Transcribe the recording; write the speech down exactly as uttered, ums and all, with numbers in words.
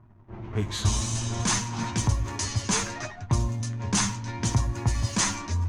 Peace.